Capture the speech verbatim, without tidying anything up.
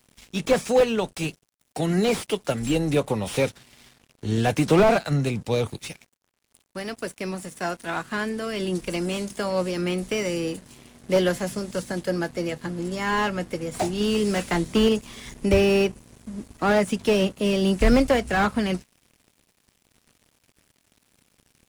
¿Y qué fue lo que con esto también dio a conocer la titular del Poder Judicial? Bueno, pues que hemos estado trabajando el incremento, obviamente, de, de los asuntos tanto en materia familiar, materia civil, mercantil, de ahora sí que el incremento de trabajo en el